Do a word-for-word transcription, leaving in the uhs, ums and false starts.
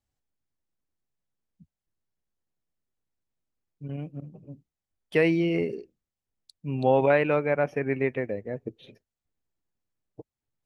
हम्म, हम्म, हम्म। क्या ये मोबाइल वगैरह से रिलेटेड है क्या कुछ?